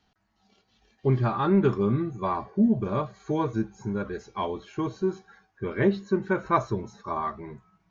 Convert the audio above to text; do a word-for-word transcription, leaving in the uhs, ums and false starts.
Unter anderem war Huber Vorsitzender des Ausschusses für Rechts- und Verfassungsfragen.